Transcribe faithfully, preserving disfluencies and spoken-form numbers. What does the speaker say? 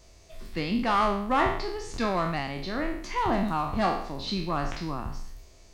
Think I'll write to the store manager and tell him how helpful she was to us.